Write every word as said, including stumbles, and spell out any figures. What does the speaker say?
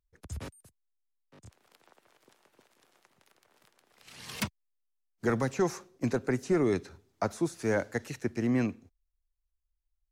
Горбачев интерпретирует отсутствие каких-то перемен